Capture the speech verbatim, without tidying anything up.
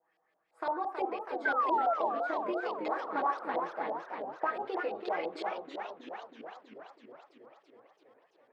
ସମସ୍ତେ ଦେଖୁଛନ୍ତି ପଢୁଛନ୍ତି କାହିଁକି କେମିତି